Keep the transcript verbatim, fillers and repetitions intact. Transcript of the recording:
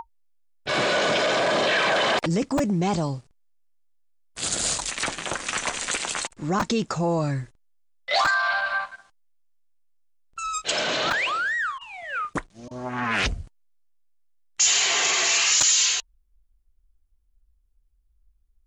Liquid metal. Rocky core.